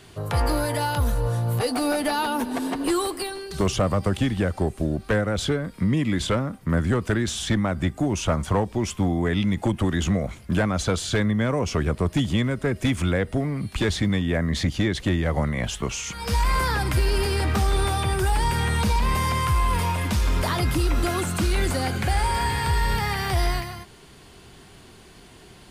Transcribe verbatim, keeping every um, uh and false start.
Το Σαββατοκύριακο που πέρασε μίλησα με δύο-τρεις σημαντικούς ανθρώπους του ελληνικού τουρισμού για να σας ενημερώσω για το τι γίνεται, τι βλέπουν, ποιες είναι οι ανησυχίες και οι αγωνίες τους.